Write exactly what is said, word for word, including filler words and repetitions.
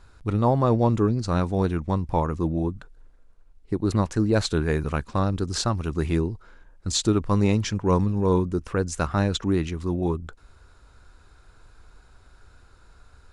But in all my wanderings I avoided one part of the wood. It was not till yesterday that I climbed to the summit of the hill and stood upon the ancient Roman road that threads the highest ridge of the wood.